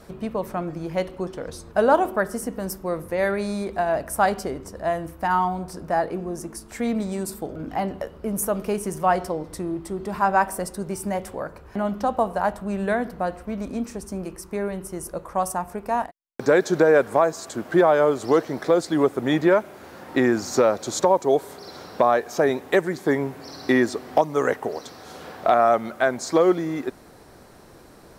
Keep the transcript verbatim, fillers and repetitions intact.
People from the headquarters. A lot of participants were very uh, excited and found that it was extremely useful and in some cases vital to, to, to have access to this network. And on top of that, we learned about really interesting experiences across Africa. Day-to-day advice to P I Os working closely with the media is uh, to start off by saying everything is on the record um, and slowly